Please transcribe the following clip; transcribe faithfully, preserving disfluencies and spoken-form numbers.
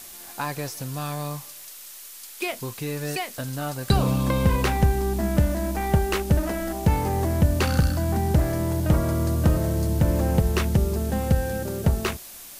I guess tomorrow Get, we'll give it set, another go. go.